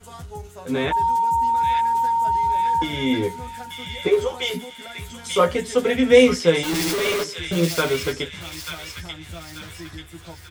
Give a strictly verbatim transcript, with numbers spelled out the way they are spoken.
né? E tem zumbi, só que é de sobrevivência, e sabe, só que